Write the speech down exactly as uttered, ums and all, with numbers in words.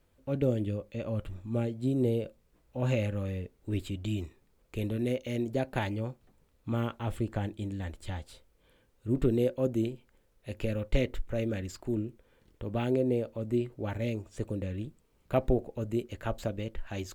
odonjo e ot ma ji ne oheroe weche din, kendo ne en jakanyo ma African Inland Church. Ruto ne odhi e Kerotet Primary School to bang'e ne odhi Wareng Secondary kapok odhi e Kapsabet High School.